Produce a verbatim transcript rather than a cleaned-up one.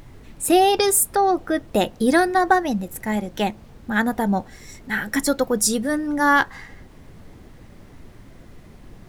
セールストークっていろんな場面で使えるけん、まあ、あなたもなんかちょっとこう自分が